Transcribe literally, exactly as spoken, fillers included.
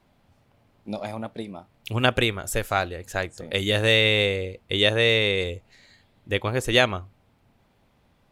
No, es una prima. Una prima, Cefalia, exacto. Sí. Ella es de... Ella es de... ¿De cuál es que se llama?